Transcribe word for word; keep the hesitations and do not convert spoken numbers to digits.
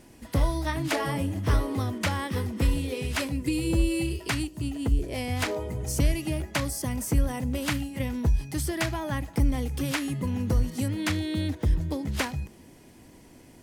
толғандай алма бағып билеген би сергек болсаң сыйлар мейірім түсіріп алар кінәлі кейпің бойын